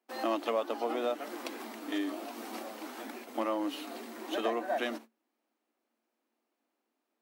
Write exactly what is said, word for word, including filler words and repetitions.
Nama treba ta pobjeda i moramo se dobro pripremiti.